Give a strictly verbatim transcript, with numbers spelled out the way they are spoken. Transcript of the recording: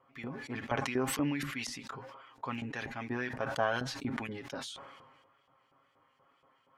El partido fue muy físico, con intercambio de patadas y puñetazos.